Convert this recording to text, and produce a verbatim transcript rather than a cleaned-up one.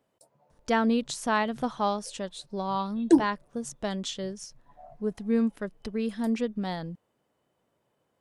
Down each side of the hall stretched long, backless benches with room for three hundred men.